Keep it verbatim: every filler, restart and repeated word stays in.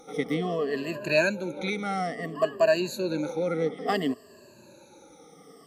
objetivo es ir creando un clima en Valparaíso de mejor ánimo.